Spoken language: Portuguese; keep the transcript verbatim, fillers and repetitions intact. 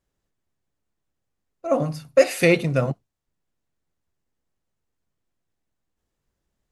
Pronto, perfeito então.